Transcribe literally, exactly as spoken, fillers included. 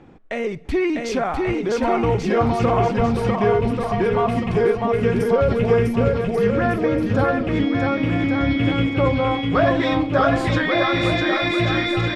Hey, teacher, them are no youngsters, youngsters, them are fit for themselves again. We Remington, Wellington Street.